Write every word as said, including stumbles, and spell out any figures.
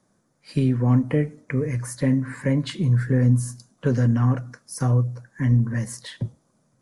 He wanted to extend French influence to the north, south and west.